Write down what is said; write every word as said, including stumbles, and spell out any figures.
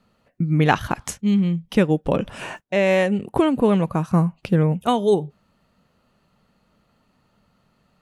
מילה אחת, כרופול. כולם קוראים לו ככה, כאילו. או רו.